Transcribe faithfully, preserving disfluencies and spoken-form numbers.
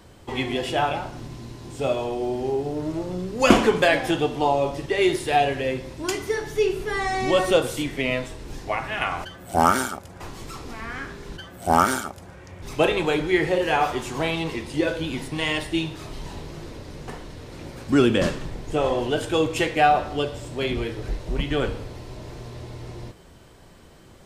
I'll give you a shout out. So, welcome back to the vlog. Today is Saturday. What's up, C-Fans? What's up, C-Fans? Wow. Wow. Wow. But anyway, we are headed out. It's raining, it's yucky, it's nasty. Really bad. So, let's go check out what's... Wait, wait, wait. What are you doing?